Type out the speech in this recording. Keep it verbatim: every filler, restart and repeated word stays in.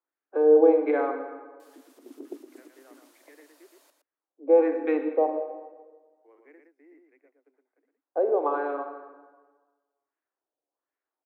آه وين قام؟ جاريث بيل صح. ايوه معايا.